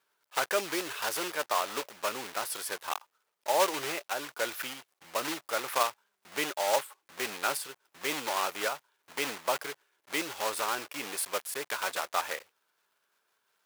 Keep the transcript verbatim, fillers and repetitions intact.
حکم بن حزن کا تعلق بنو نصر سے تھا اور انہیں الکلفی بنو کلفہ بن عوف بن نصر بن معاویہ بن بکر بن حوزان کی نسبت سے کہا جاتا ہے۔